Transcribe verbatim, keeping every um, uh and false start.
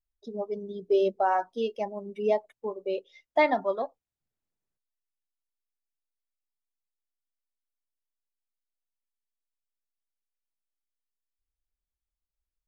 কিভাবে নিবে বা কে কেমন রিয়াক্ট করবে, তাই না বলো?